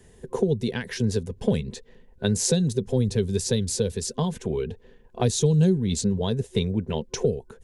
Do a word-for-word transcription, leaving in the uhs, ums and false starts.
record the actions of the point, and send the point over the same surface afterward, I saw no reason why the thing would not talk.